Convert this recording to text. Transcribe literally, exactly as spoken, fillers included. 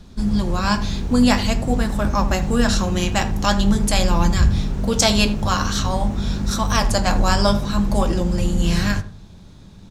หรือว่ามึงอยากให้กูเป็นคนออกไปพูดกับเขาไหมแบบตอนนี้มึงใจร้อนอ่ะกูใจเย็นกว่าเขาเขาอาจจะแบบว่าลดความโกรธลงอะไรเงี้ย